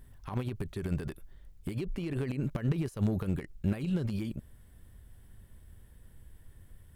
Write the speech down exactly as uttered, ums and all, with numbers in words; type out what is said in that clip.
அமையப்பெற்றிருந்தது. எகிப்தியர்களின் பண்டைய சமூகங்கள் நைல் நதியை